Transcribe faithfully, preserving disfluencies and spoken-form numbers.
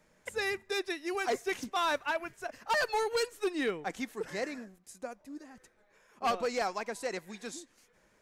Same digit. You went I six five. I would say I have more wins than you. I keep forgetting to not do that. Uh, uh, but yeah, like I said, if we just